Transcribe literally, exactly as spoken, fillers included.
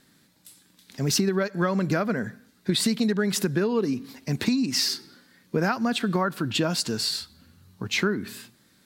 And we see the Roman governor who's seeking to bring stability and peace without much regard for justice or truth.